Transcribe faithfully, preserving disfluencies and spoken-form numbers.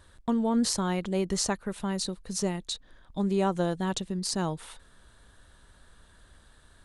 On one side lay the sacrifice of Cosette, on the other that of himself.